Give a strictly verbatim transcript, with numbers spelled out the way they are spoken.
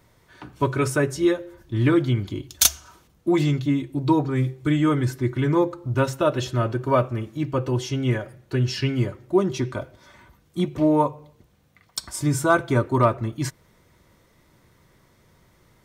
По красоте легенький, узенький, удобный, приемистый клинок, достаточно адекватный и по толщине, тоньшине кончика, и по слесарке аккуратный. И